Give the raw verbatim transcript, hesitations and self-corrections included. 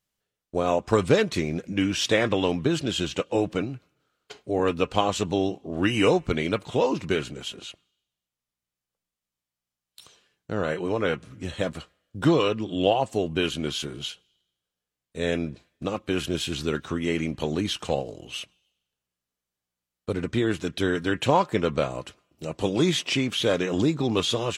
while preventing new standalone businesses to open or the possible reopening of closed businesses. All right, we want to have good, lawful businesses and not businesses that are creating police calls. But it appears that they're, they're talking about, a police chief said illegal massage